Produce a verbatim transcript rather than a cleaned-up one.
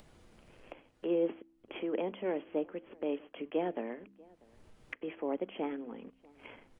is to enter a sacred space together before the channeling